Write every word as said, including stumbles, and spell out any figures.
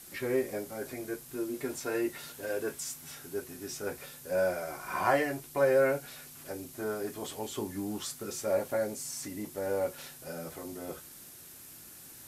And I think that uh, we can say uh, that's, that it is a uh, high-end player, and uh, it was also used as a reference C D player uh, from the